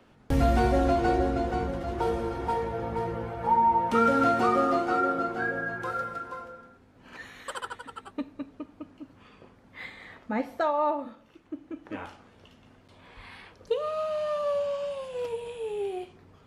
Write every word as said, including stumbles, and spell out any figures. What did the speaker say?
맛있어. 야. 예.